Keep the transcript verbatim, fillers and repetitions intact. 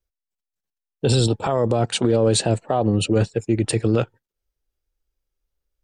This is the power box we always have problems with, if you could take a look.